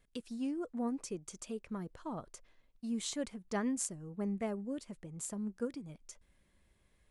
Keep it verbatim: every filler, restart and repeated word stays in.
If you wanted to take my part, you should have done so when there would have been some good in it.